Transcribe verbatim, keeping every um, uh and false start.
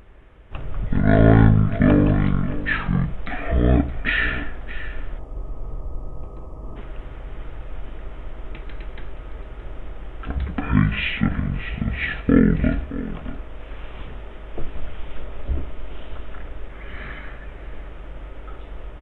I'm going to touch and paste it into this folder.